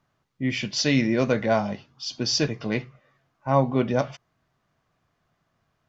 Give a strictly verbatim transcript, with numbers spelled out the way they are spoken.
You should see the other guy, specifically, how good that